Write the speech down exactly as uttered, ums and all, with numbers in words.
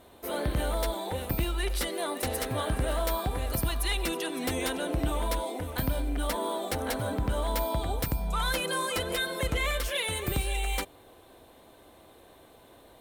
Follow, be reaching out till tomorrow. Cause waiting you dream me, I don't know, I don't know, I don't know. But you know you can be daydreaming.